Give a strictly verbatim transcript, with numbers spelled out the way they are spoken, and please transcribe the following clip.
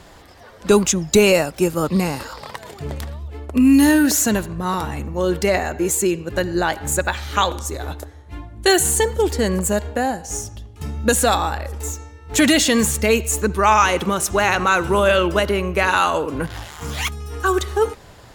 Don't you dare give up now. No son of mine will dare be seen with the likes of a Hauser. They're simpletons at best. Besides, tradition states the bride must wear my royal wedding gown. I would hope